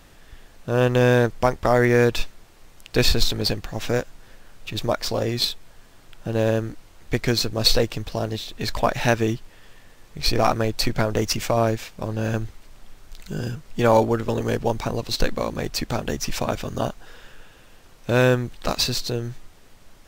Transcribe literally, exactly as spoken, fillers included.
And uh, bank barriered. This system is in profit, which is Max Lays, and um, because of my staking plan is, is quite heavy. You can see that I made two pound eighty-five on. Um, uh, you know, I would have only made one pound level stake, but I made two pound eighty-five on that. Um, that system